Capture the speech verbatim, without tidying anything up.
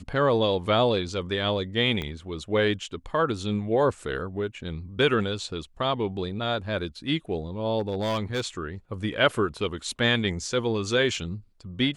parallel valleys of the Alleghenies was waged a partisan warfare which in bitterness has probably not had its equal in all the long history of the efforts of expanding civilization to beat